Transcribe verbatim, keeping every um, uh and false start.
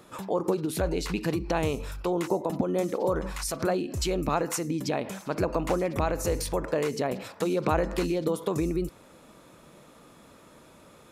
और कोई दूसरा देश भी खरीदता है तो उनको कंपोनेंट और सप्लाई चेन भारत से दी जाए, मतलब कंपोनेंट भारत से एक्सपोर्ट करे जाए। तो ये भारत के लिए दोस्तों विन विन